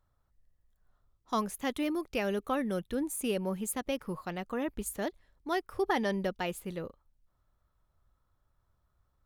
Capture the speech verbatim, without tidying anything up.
সংস্থাটোৱে মোক তেওঁলোকৰ নতুন চি এম অ' হিচাপে ঘোষণা কৰাৰ পিছত মই খুব আনন্দ পাইছিলোঁ।